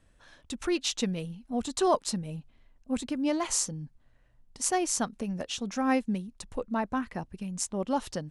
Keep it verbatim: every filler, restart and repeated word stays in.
to preach to me, or to talk to me, or to give me a lesson, to say something that shall drive me to put my back up against Lord Lufton.